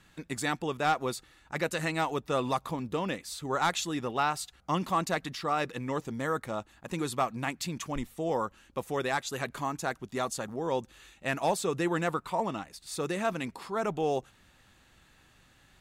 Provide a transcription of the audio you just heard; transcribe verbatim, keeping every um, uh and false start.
An example of that was I got to hang out with the Lacondones, who were actually the last uncontacted tribe in North America. I think it was about nineteen twenty-four before they actually had contact with the outside world. And also, they were never colonized. So they have an incredible